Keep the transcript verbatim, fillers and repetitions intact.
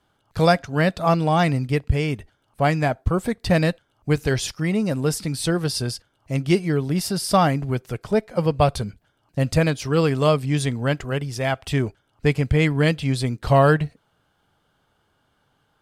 Collect rent online and get paid. Find that perfect tenant with their screening and listing services and get your leases signed with the click of a button. And tenants really love using RentReady's app too. They can pay rent using card,